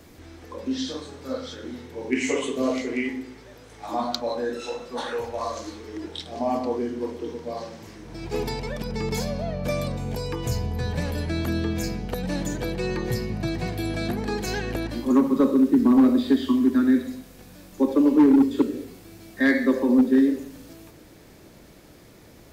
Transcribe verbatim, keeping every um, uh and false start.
বিশ্বস্ততার সহিত ও বিশ্বস্ততার সহিত আমার পদের কর্তব্য পালন করিব আমার পদের কর্তব্য পালন গণপ্রজাতন্ত্রী বাংলাদেশের সংবিধানের পঁচানব্বই অনুচ্ছেদে এক দফা অনুযায়ী